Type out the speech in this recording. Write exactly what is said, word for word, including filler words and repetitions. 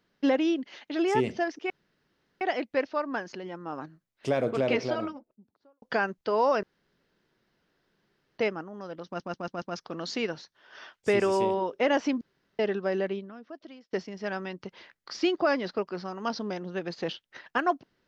Clarín. En realidad, Sí, ¿sabes qué? Era el performance, le llamaban, claro, claro, porque claro. solo, solo cantó el tema, ¿no? Uno de los más, más, más, más, más conocidos, Sí, sí, sí. pero era sin ser el bailarín, ¿no? Y fue triste, sinceramente. Cinco años creo que son, más o menos debe ser. Ah, no.